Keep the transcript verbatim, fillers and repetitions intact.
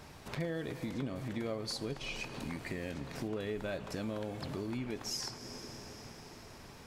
Paired, if you you know if you do have a Switch, you can play that demo. I believe it's